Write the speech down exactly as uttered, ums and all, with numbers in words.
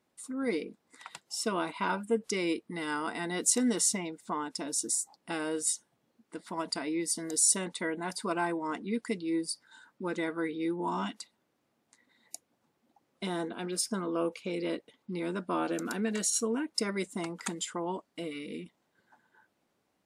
three. So I have the date now, and it's in the same font as, this, as the font I used in the center, and that's what I want. You could use whatever you want. And I'm just going to locate it near the bottom. I'm going to select everything, Control A.